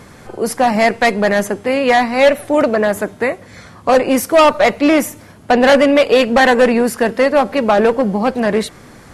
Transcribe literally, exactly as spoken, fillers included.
उसका hair pack बना सकते हैं या हेयर फूड बना सकते हैं। और इसको आप एटलीस्ट पंद्रह दिन में एक बार अगर यूज करते हैं तो आपके बालों को बहुत नरिश